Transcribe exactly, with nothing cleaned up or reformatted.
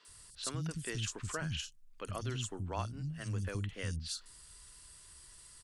Some of the fish were fresh, but others were rotten and without heads.